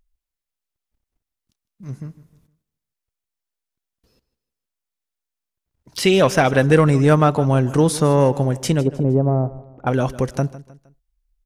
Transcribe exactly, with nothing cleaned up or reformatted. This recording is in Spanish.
Ujú. Sí, o sea, aprender un idioma como el ruso o como el chino, que son idiomas hablados por tanto.